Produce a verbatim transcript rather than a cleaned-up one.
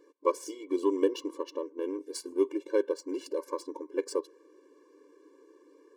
Was Sie gesunden Menschenverstand nennen, ist in Wirklichkeit das Nicht-Erfassen komplexer